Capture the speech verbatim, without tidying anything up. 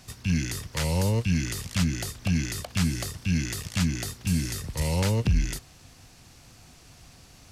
Yeah, uh, yeah, yeah, yeah, yeah, yeah, yeah, yeah, uh, yeah.